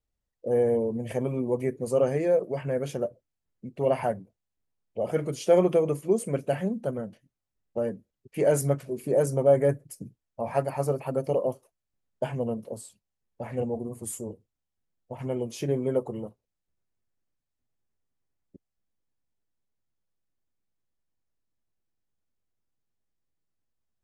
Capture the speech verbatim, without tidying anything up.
آه، من خلال وجهة نظرها هي، واحنا يا باشا لا، انتوا ولا حاجة، واخركم تشتغلوا تاخدوا فلوس مرتاحين تمام. طيب في أزمة في أزمة بقى جت، أو حاجة حصلت، حاجة طارئة، احنا اللي نتأثر، واحنا اللي موجودين في الصورة، واحنا اللي نشيل الليلة كلها.